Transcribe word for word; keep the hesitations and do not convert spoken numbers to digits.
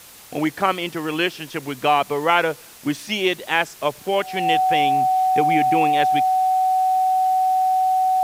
when we come into relationship with God, but rather we see it as a fortunate thing that we are doing as we